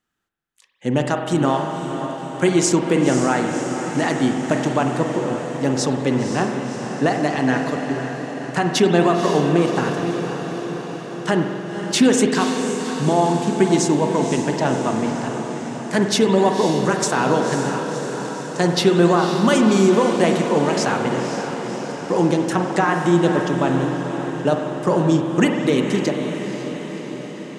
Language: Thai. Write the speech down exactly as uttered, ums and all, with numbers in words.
เห็นไหมครับพี่น้องพระเยซูเป็นอย่างไรในอดีตปัจจุบันก็พระองค์ยังทรงเป็นอย่างนั้นและในอนาคตท่านเชื่อไหมว่าพระองค์เมตตาท่านเชื่อสิครับมองที่พระเยซูว่าพระองค์เป็นพระเจ้าความเมตตาท่านเชื่อไหมว่าพระองค์รักษาโรคท่านได้ท่านเชื่อไหมว่าไม่มีโรคใดที่พระองค์รักษาไม่ได้พระองค์ยังทำการดีในปัจจุบันนี้แล้วพระองค์มีฤทธิ์เดชที่จะ